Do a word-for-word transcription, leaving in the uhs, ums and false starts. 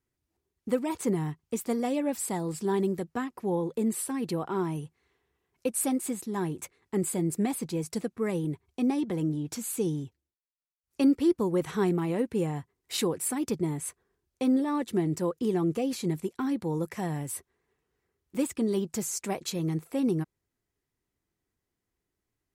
The retina is the layer of cells lining the back wall inside your eye. It senses light and sends messages to the brain, enabling you to see. In people with high myopia, short-sightedness, enlargement or elongation of the eyeball occurs. This can lead to stretching and thinning.